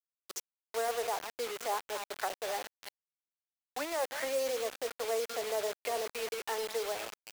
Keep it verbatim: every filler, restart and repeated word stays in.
wherever that student's at, Mister President. We are creating a situation that is going to be the undoing